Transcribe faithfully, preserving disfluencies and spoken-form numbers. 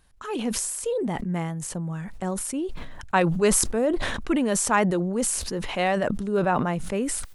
"I have seen that man somewhere, Elsie," I whispered, putting aside the wisps of hair that blew about my face.